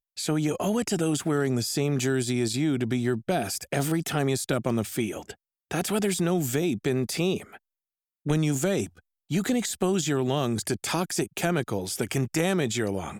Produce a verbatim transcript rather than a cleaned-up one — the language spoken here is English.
So you owe it to those wearing the same jersey as you to be your best every time you step on the field. That's why there's no vape in team. When you vape, you can expose your lungs to toxic chemicals that can damage your lungs.